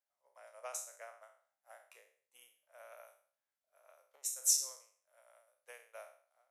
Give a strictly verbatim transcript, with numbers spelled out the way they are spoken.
ormai una vasta gamma anche di uh, uh, prestazioni uh, del